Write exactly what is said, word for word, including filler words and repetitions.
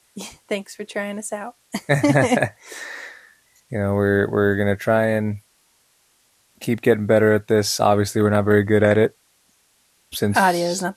Thanks for trying us out. You know, we're we're gonna try and keep getting better at this. Obviously, we're not very good at it. Since audio is not